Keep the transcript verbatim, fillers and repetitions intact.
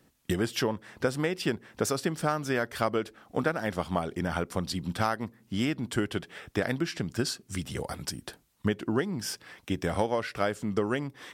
Ihr wisst schon, das Mädchen, das aus dem Fernseher krabbelt und dann einfach mal innerhalb von sieben Tagen jeden tötet, der ein bestimmtes Video ansieht. Mit Rings geht der Horrorstreifen The Ring